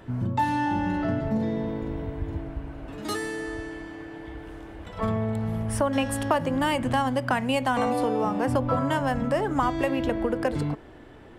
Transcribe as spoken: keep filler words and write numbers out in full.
So next பார்த்திங்கன்னா இதுதான் வந்து கன்னியதானம் சொல்லுவாங்க. ஸோ பொண்ணை வந்து மாப்பிள்ளை வீட்டில் கொடுக்கறதுக்கு